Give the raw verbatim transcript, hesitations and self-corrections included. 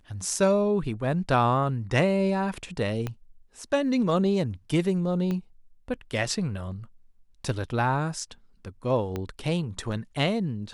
And so he went on day after day, spending money and giving money, but getting none, till at last the gold came to an end.